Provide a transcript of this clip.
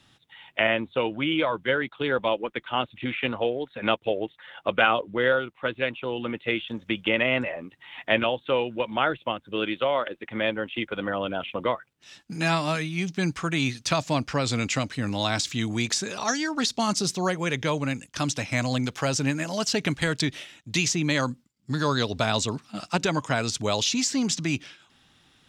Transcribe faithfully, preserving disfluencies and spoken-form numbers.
And so we are very clear about what the Constitution holds and upholds about where the presidential limitations begin and end, and also what my responsibilities are as the Commander-in-Chief of the Maryland National Guard. Now, uh, you've been pretty tough on President Trump here in the last few weeks. Are your responses the right way to go when it comes to handling the president? And let's say compared to D C Mayor Muriel Bowser, a Democrat as well, she seems to be